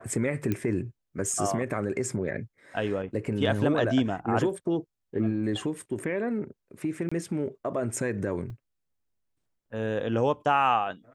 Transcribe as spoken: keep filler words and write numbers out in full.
سمعت الفيلم بس اه. سمعت عن الاسم يعني. ايوه ايوه، لكن في افلام هو لا، قديمه اللي عارف. شفته اللي شفته فعلا في فيلم اسمه اب اند سايد داون. آه، اللي هو بتاع